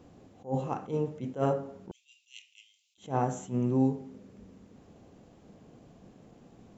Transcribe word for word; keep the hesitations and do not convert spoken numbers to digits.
Ho Hak Ean Peter, Chia Shi Lu.